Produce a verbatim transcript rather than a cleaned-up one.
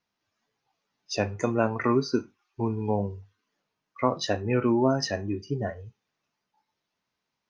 ฉันกำลังรู้สึกงุนงงเพราะฉันไม่รู้ว่าฉันอยู่ที่ไหน